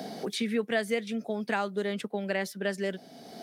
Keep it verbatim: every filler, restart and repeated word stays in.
Eu tive o prazer de encontrá-lo durante o Congresso Brasileiro